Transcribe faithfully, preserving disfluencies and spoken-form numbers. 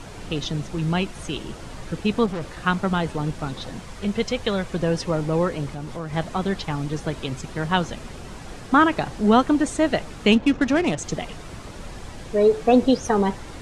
patients we might see for people who have compromised lung function, in particular for those who are lower income or have other challenges like insecure housing. Monica, welcome to Civic. Thank you for joining us today. Great. Thank you so much